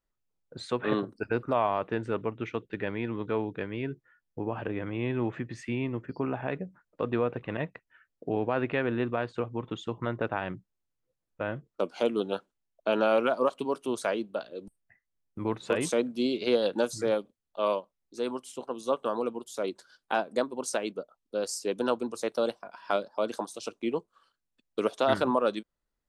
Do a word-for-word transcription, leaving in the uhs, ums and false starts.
الصبح امم. كنت تطلع تنزل برضو شط جميل وجو جميل وبحر جميل وفي بيسين وفي كل حاجة، تقضي وقتك هناك. وبعد كده بالليل بقى عايز تروح بورتو السخنة انت تعامل. فاهم؟ طب حلو ده. انا لا رحت بورتو سعيد بقى. بورتو بورتو سعيد. سعيد دي هي نفس، مم. اه زي بورتو السخنه بالظبط، معموله بورتو سعيد. آه، جنب بورسعيد بقى، بس بينها وبين بورسعيد حوالي ح- حوالي خمستاشر كيلو. رحتها اخر مم. مره دي